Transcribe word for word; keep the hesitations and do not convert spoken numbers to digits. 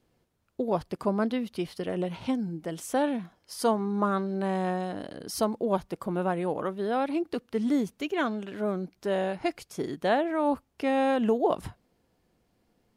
återkommande utgifter eller händelser som man eh, som återkommer varje år. Och vi har hängt upp det lite grann runt eh, högtider och eh, lov.